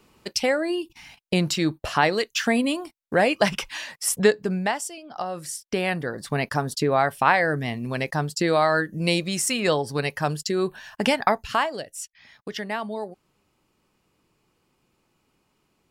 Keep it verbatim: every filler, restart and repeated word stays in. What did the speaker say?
military into pilot training, right? Like the, the messing of standards when it comes to our firemen, when it comes to our Navy SEALs, when it comes to, again, our pilots, which are now more